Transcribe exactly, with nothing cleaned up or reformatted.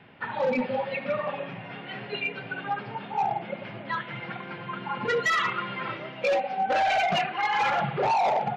Oh, you want to go? Tonight, it's ready to go.